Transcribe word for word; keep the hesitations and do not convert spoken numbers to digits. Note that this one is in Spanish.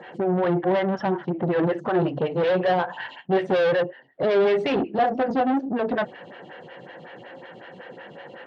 muy buenos anfitriones con el que llega, de ser, eh, sí, las personas, lo que